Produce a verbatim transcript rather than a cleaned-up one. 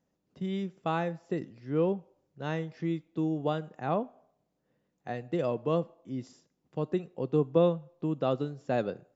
T five six zero nine three two one L and date of birth is fourteen October two thousand seven